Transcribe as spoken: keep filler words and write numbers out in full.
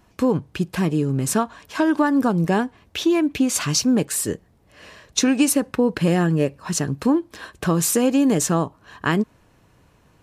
비타리움에서 혈관건강 피엠피 사십 맥스, 줄기세포 배양액 화장품 더 세린에서 안